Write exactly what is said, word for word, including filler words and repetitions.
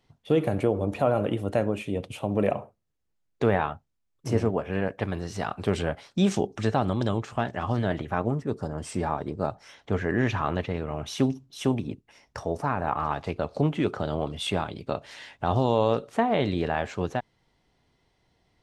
所以感觉我们漂亮的衣服带过去也都穿不了。对啊，其实嗯，我是这么的想，就是衣服不知道能不能穿，然后呢，理发工具可能需要一个，就是日常的这种修修理头发的啊，这个工具可能我们需要一个，然后再理来说，再